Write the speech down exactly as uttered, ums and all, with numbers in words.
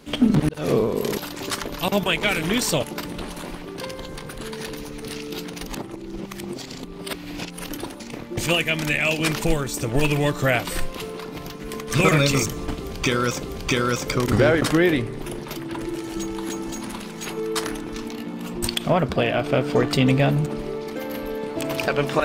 No. Oh my god, a new soul. I feel like I'm in the Elwyn Forest, the World of Warcraft. Lord name is Gareth, Gareth Coco. Very pretty. I want to play F F fourteen again. I've been playing